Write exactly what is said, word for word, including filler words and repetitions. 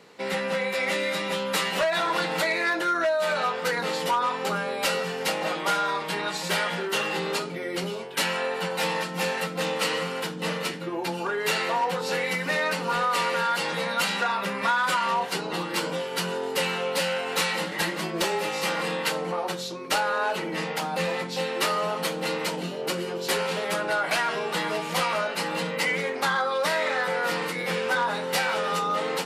Well, we gander up in the swampland, a mile just south of the gate. Eagle Red Horse in and run, I guess, about a mile away. Eagle Red said, come on, somebody, why don't you run away and sit down or have a little fun?